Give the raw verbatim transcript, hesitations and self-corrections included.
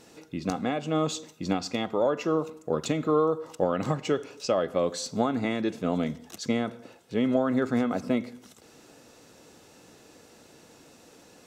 He's not Magnus, he's not Scamper Archer, or a Tinkerer, or an Archer. Sorry folks, one-handed filming. Scamp, is there any more in here for him? I think